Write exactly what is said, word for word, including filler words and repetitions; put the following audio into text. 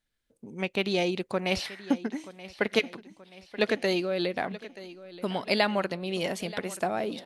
me quería ir con él, porque lo que te digo, él era como el amor de mi vida, siempre estaba ahí.